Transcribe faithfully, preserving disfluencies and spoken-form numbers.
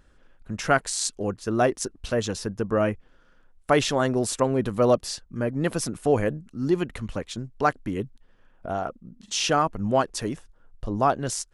"Contracts or dilates at pleasure," said Debray. "Facial angles strongly developed, magnificent forehead, livid complexion, black beard, uh, sharp and white teeth, politeness,